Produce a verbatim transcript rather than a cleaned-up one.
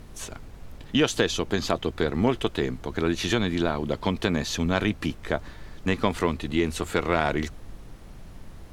Io stesso ho pensato per molto tempo che la decisione di Lauda contenesse una ripicca nei confronti di Enzo Ferrari, il